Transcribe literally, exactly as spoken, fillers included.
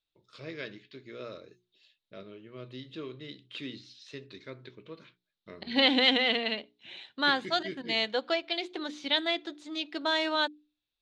海外に行くときは、あの今まで以上に注意せんといかんってことだ。うん。まあ、そうですね。どこ行くにしても知らない土地に行く場合は